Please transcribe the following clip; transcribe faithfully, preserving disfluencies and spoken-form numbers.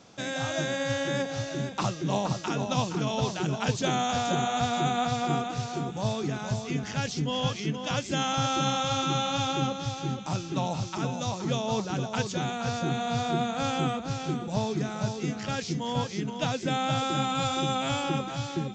الله الله لا العجب وای از این خشم و این غضب الله الله یا العجب وای از این خشم و این غضب